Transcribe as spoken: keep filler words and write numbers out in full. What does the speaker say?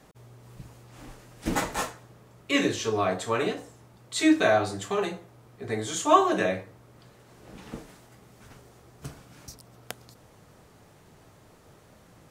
It is July twentieth, two thousand twenty, and things are Swallow Day.